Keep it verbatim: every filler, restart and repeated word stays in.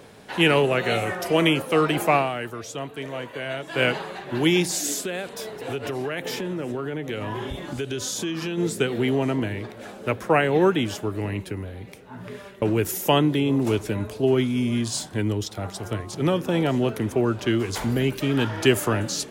you know, like a twenty thirty-five or something like that, that we set the direction that we're going to go, the decisions that we want to make, the priorities we're going to make, with funding, with employees, and those types of things. Another thing I'm looking forward to is making a difference